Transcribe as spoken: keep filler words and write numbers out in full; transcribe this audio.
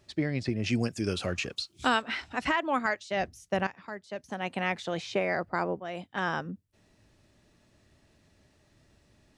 experiencing as you went through those hardships? Um, I've had more hardships than I, hardships than I can actually share, probably. Um,